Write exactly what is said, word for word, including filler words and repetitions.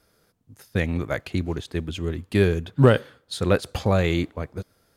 thing that that keyboardist did was really good. Right. So let's play like the